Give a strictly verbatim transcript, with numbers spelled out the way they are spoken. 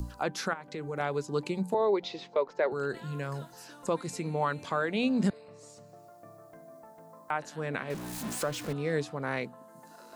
attracted what I was looking for, which is folks that were, you know, focusing more on partying. That's when I, freshman years, when I